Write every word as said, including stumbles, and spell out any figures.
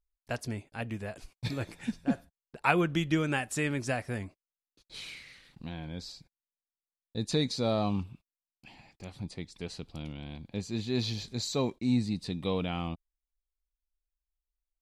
That's me. I'd do that. Like that, I would be doing that same exact thing. Man, it's it takes um it definitely takes discipline, man. It's it's just it's so easy to go down